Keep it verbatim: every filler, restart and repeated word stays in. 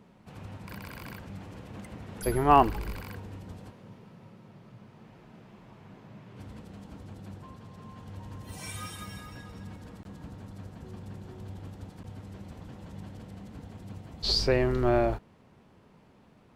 Take him on. Same uh,